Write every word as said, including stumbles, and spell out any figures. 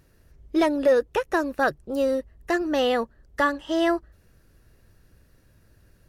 Lần lượt các con vật như con mèo, con heo,